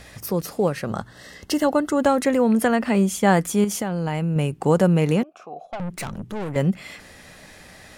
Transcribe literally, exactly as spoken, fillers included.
做错什么。这条关注到这里，我们再来看一下接下来美国的美联储换掌舵人。